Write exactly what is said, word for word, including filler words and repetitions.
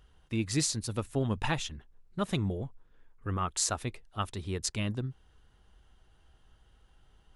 "The existence of a former passion, nothing more," remarked Suffolk after he had scanned them.